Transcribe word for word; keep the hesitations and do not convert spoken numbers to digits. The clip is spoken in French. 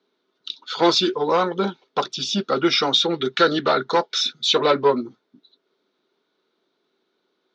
Francie Howerd participe à deux chansons de Cannibal Corpse sur l'album.